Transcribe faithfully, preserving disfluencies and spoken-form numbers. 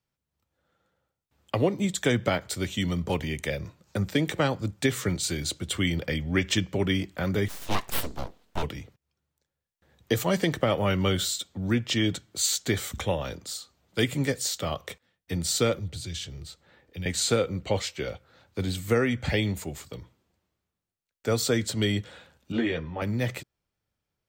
I want you to go back to the human body again and think about the differences between a rigid body and a flexible body. If I think about my most rigid, stiff clients, they can get stuck in certain positions, in a certain posture that is very painful for them. They'll say to me, Liam, my neck